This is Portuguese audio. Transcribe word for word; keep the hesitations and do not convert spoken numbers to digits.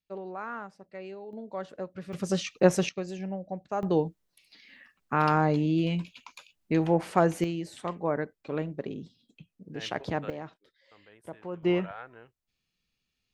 celular, só que aí eu não gosto, eu prefiro fazer as- essas coisas no computador. Aí eu vou fazer isso agora que eu lembrei. Vou É deixar aqui importante aberto também para você poder. decorar, né?